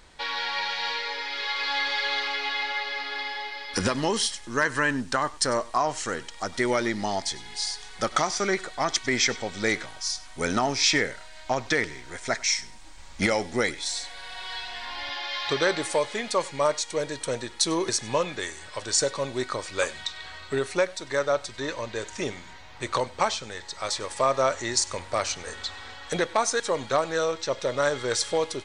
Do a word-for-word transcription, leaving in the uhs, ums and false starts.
The Most Reverend Doctor Alfred Adewale Martins, the Catholic Archbishop of Lagos, will now share our daily reflection. Your Grace. Today, the fourteenth of March twenty twenty-two, is Monday of the second week of Lent. We reflect together today on the theme, Be compassionate as your Father is compassionate. In the passage from Daniel chapter nine verse four to